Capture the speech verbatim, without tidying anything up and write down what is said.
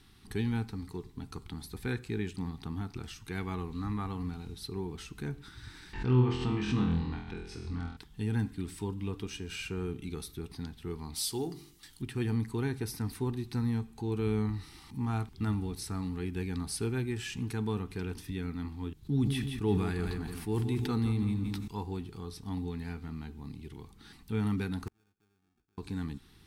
könyvet, amikor megkaptam ezt a felkérést, gondoltam, hát lássuk, elvállalom, nem vállalom el, először olvassuk el. Elolvastam, és nagyon megtetszett, mert egy rendkívül fordulatos és igaz történetről van szó. Úgyhogy amikor elkezdtem fordítani, akkor már nem volt számomra idegen a szöveg, és inkább arra kellett figyelnem, hogy úgy, úgy próbálja meg fordítani, mint ahogy az angol nyelven meg van írva. Olyan embernek, aki nem egy